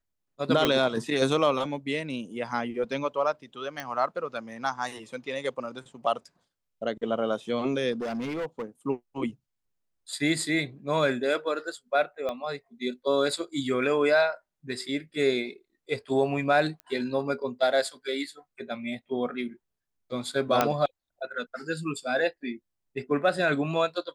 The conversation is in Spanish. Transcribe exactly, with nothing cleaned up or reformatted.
No te Dale, dale, preocupes. sí, eso lo hablamos bien y, y, ajá, yo tengo toda la actitud de mejorar, pero también, ajá, Jason tiene que poner de su parte para que la relación de, de amigos, pues, fluya. Sí, sí, no, él debe poner de su parte, vamos a discutir todo eso y yo le voy a decir que estuvo muy mal, que él no me contara eso que hizo, que también estuvo horrible. Entonces Dale, vamos a, a tratar de solucionar esto y disculpa si en algún momento te